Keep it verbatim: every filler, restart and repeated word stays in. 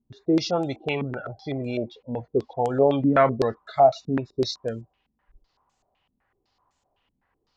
The station became an affiliate of the Columbia Broadcasting System.